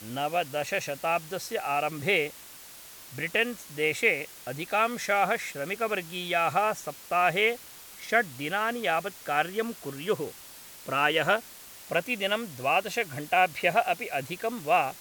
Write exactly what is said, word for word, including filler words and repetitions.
नवदशशताब्दस्य आरम्भे ब्रिटेन् देशे अधिकांशाः श्रमिकवर्गीयाः सप्ताहे षड् दिनानि यावत् कार्यं कुर्युः, प्रायः प्रतिदिनं द्वादश घण्टाभ्यः अपि अधिकं वा